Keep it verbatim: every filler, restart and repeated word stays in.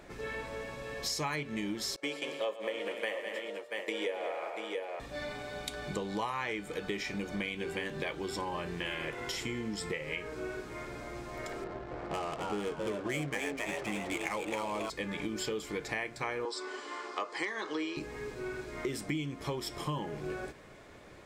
Side news. Speaking of main event, main event the uh, the uh, the live edition of Main Event that was on uh, Tuesday. Uh, the the rematch between the Outlaws and the Usos for the tag titles apparently is being postponed.